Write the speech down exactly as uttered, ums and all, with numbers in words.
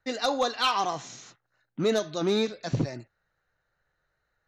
الأول أعرف من الضمير الثاني.